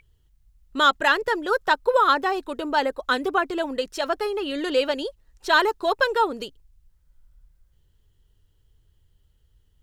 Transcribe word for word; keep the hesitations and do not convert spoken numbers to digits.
మా ప్రాంతంలో తక్కువ ఆదాయ కుటుంబాలకు అందుబాటులో ఉండే చవకైన ఇళ్ళు లేవని చాలా కోపంగా ఉంది.